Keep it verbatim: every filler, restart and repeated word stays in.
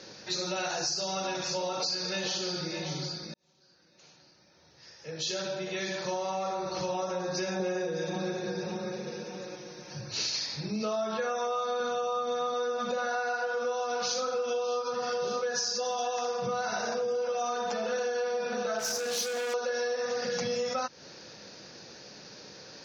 تو لحظان فاطمه شدیم. امشب دیگه کار کار دله. ناگهان در وا شد و مسمار پهلو را گرفت، دست شعله بیمه